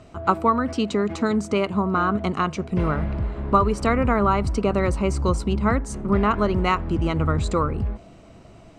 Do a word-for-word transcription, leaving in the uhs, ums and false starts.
a former teacher turned stay-at-home mom and entrepreneur. While we started our lives together as high school sweethearts, we're not letting that be the end of our story.